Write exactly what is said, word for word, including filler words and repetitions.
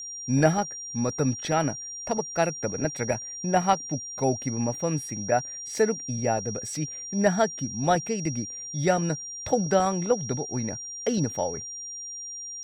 ꯅꯍꯥꯛ ꯃꯇꯝꯆꯥꯅ ꯊꯕꯛ ꯀꯥꯔꯛꯇꯕ ꯅꯠꯇ꯭ꯔꯒ ꯅꯍꯥꯛꯄꯨ ꯀꯧꯈꯤꯕ ꯃꯐꯝꯁꯤꯡꯗ ꯁꯔꯨꯛ ꯌꯥꯗꯕ ꯑꯁꯤ ꯅꯍꯥꯛꯀꯤ ꯃꯥꯏꯀꯩꯗꯒꯤ ꯌꯥꯝꯅ ꯊꯧꯗꯥꯡ ꯂꯧꯗꯕ ꯑꯣꯏꯅ ꯑꯩꯅ ꯐꯥꯎꯏ꯫